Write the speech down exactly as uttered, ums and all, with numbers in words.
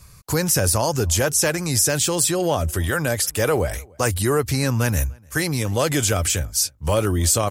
Quince has all the jet-setting essentials you'll want for your next getaway, like European linen, premium luggage options, buttery soft